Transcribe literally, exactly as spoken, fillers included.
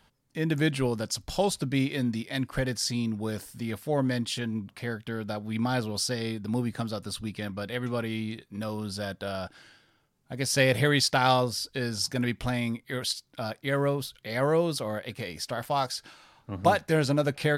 individual that's supposed to be in the end credit scene with the aforementioned character that we might as well say the movie comes out this weekend, but everybody knows that, uh, I can say it, Harry Styles is going to be playing uh, Arrows, Arrows, or A K A Star Fox. Mm-hmm. But there's another char-